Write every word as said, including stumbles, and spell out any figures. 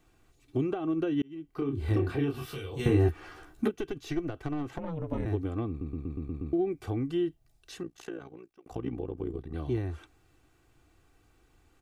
온다 안 온다 얘기 그 예. 가려졌어요. 예. 예. 근데 어쨌든 지금 나타나는 상황으로만 예. 보면은 조금 경기 침체하고는 좀 거리 멀어 보이거든요. 예.